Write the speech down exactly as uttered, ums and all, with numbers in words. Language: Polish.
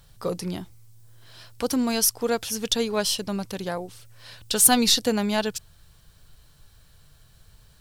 godnie. Potem moja skóra przyzwyczaiła się do materiałów. Czasami szyte na miarę